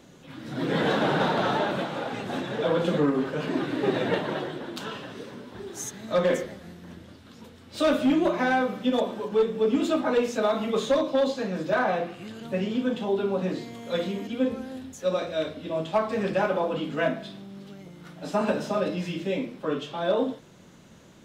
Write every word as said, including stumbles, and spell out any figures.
I went to Baruch. Okay. So if you have, you know, with, with Yusuf alayhi salam, he was so close to his dad that he even told him what his, like he even, like, uh, you know, talked to his dad about what he dreamt. It's not, it's not an easy thing for a child